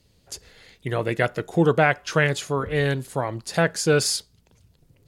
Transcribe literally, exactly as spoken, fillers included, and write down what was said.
You know, they got the quarterback transfer in from Texas.